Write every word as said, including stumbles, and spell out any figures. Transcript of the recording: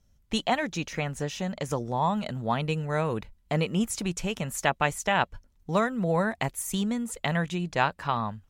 The energy transition is a long and winding road, and it needs to be taken step by step. Learn more at Siemens Energy dot com.